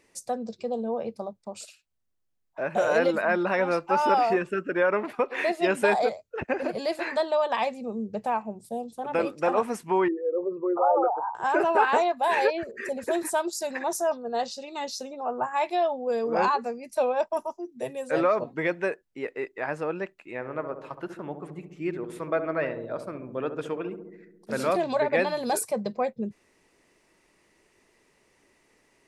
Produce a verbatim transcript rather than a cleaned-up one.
ستاندر كده اللي هو ايه تلتاشر. اقل ليفل اقل حاجه اتناشر. تلتاشر. يا اه ساتر يا رب. يا الليفل ساتر. ده الليفل ده اللي هو العادي بتاعهم، فاهم؟ فانا ده بقيت ده انا الاوفيس بوي الاوفيس بوي بقى اللي اه انا معايا بقى ايه تليفون سامسونج مثلا من عشرين عشرين ولا حاجه و- في وقاعده بيه تمام. الدنيا زي اللي هو الفل. بجد ي- ي- عايز اقول لك يعني انا اتحطيت في المواقف دي كتير، وخصوصا بقى ان انا يعني اصلا الموبايلات ده شغلي. فاللي هو الفكره المرعبه ان انا اللي بجد ماسكه الديبارتمنت